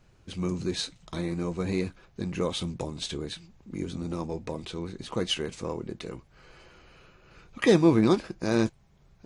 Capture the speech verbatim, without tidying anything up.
Just move this iron over here, then draw some bonds to it using the normal bond tool. It's quite straightforward to do. Okay, moving on. Uh,